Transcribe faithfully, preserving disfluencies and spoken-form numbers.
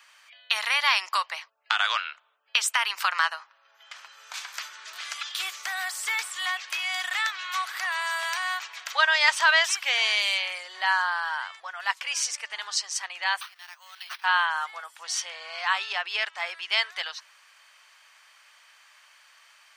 Herrera en COPE. Aragón. Estar informado. Quizás es la tierra mojada. Bueno, ya sabes que la bueno la crisis que tenemos en sanidad en Aragón está bueno pues eh, ahí abierta, evidente. Los